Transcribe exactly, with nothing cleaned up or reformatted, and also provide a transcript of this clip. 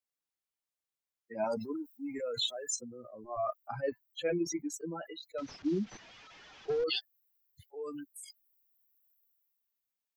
Ja, Bundesliga ist scheiße, ne? Aber halt Champions League ist immer echt ganz gut. Und, und